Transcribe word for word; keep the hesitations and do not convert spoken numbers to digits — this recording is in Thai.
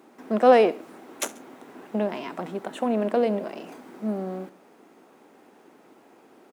มันก็เลยเหนื่อยอ่ะบางทีต่อช่วงนี้มันก็เลยเหนื่อยอืม